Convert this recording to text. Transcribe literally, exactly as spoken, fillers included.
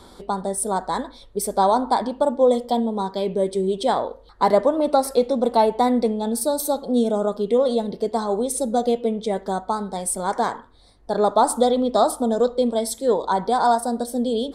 Di pantai selatan, wisatawan tak diperbolehkan memakai baju hijau. Adapun mitos itu berkaitan dengan sosok Nyi Roro Kidul yang diketahui sebagai penjaga pantai selatan. Terlepas dari mitos, menurut tim rescue ada alasan tersendiri